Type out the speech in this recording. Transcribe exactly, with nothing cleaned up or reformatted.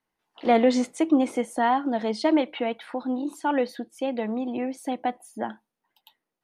La logistique nécessaire n'aurait jamais pu être fournie sans le soutien d'un milieu sympathisant.